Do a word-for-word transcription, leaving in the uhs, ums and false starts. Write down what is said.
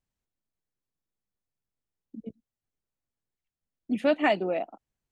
你说的太对了。